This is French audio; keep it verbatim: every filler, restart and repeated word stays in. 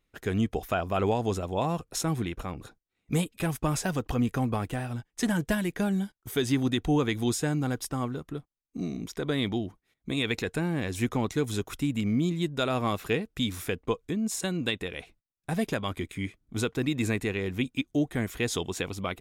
reconnu pour faire valoir vos avoirs sans vous les prendre. Mais quand vous pensez à votre premier compte bancaire, tu sais, dans le temps à l'école, là, vous faisiez vos dépôts avec vos scènes dans la petite enveloppe. Là. Hum, c'était bien beau. Mais avec le temps, ce vieux compte-là vous a coûté des milliers de dollars en frais, puis vous ne faites pas une scène d'intérêt. Avec la Banque Q, vous obtenez des intérêts élevés et aucun frais sur vos services bancaires.